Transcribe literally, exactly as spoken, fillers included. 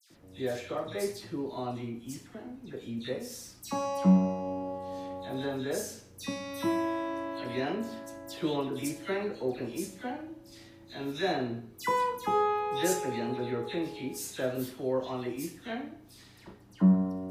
We have sharp bass two on the E string, the E bass. And then this, again, two on the D string, open E string. And then this again with your pinky, seven four on the E string.